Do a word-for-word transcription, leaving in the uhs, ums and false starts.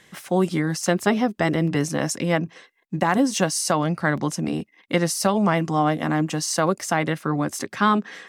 full year since I have been in business. And that is just so incredible to me. It is so mind-blowing, and I'm just so excited for what's to come.